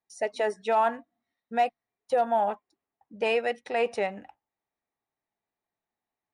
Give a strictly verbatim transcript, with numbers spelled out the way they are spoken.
such as John McDermott, David Clayton,